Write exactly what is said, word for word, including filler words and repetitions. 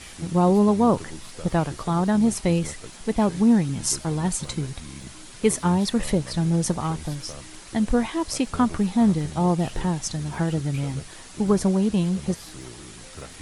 Raoul awoke, without a cloud on his face, without weariness or lassitude. His eyes were fixed on those of Athos, and perhaps he comprehended all that passed in the heart of the man who was awaiting his